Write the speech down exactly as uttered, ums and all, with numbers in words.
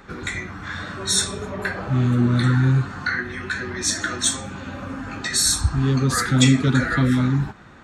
Okay, so and you can visit also this ये बस खाने का रखा हुआ है।